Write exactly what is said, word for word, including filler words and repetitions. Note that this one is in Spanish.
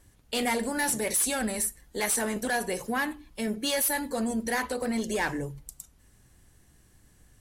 En algunas versiones, las aventuras de Juan empiezan con un trato con el diablo.